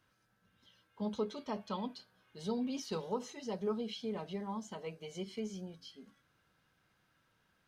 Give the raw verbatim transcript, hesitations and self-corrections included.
Contre toute attente, Zombie se refuse à glorifier la violence avec des effets inutiles.